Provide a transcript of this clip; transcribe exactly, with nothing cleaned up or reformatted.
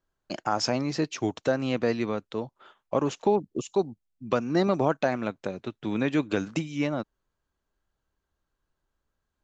आसानी से छूटता नहीं है पहली बात तो। और उसको उसको बनने में बहुत टाइम लगता है, तो तूने जो गलती की है ना।